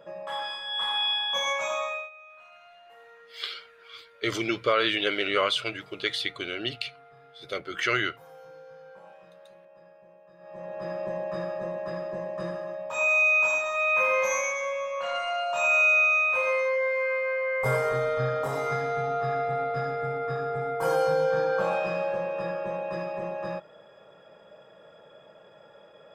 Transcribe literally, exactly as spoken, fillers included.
Et vous nous parlez d'une amélioration du contexte économique, c'est un peu curieux.